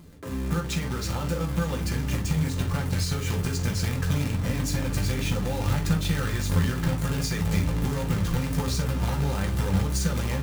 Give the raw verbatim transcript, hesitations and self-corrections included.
Herb Chambers Honda of Burlington continues to practice social distancing, cleaning, and sanitization of all high-touch areas for your comfort and safety. We're open twenty-four seven online for remote selling and